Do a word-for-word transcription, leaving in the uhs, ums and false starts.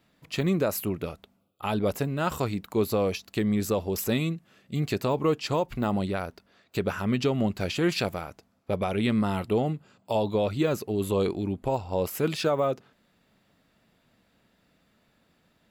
چنین دستور داد: البته نخواهید گذاشت که میرزا حسین این کتاب را چاپ نماید که به همه جا منتشر شود و برای مردم آگاهی از اوضاع اروپا حاصل شود